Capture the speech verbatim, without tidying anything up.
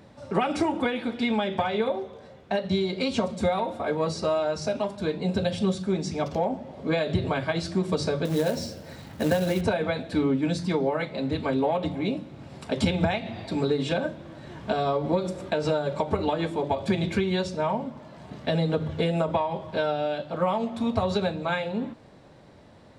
Run through very quickly my bio. At the age of twelve, I was uh, sent off to an international school in Singapore, where I did my high school for seven years. And then later I went to University of Warwick and did my law degree. I came back to Malaysia, uh, worked as a corporate lawyer for about twenty-three years now. And in, a, in about uh, around two thousand nine,